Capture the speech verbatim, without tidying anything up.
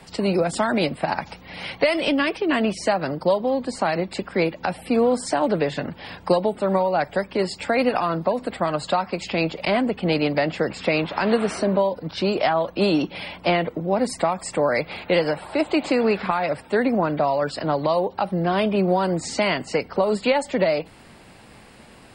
to the U S Army, in fact. Then in nineteen ninety-seven, Global decided to create a fuel cell division. Global Thermoelectric is traded on both the Toronto Stock Exchange and the Canadian Venture Exchange under the symbol G L E. And what a stock story. It has a fifty-two week high of thirty-one dollars and a low of ninety-one cents. It closed yesterday